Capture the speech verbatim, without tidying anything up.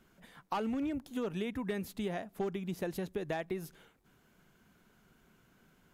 aluminium की जो relative density है फोर डिग्री सेल्सियस पे दैट इज